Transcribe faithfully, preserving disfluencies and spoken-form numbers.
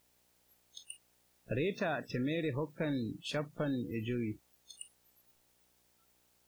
Reta temere hokkan shappan e jowi.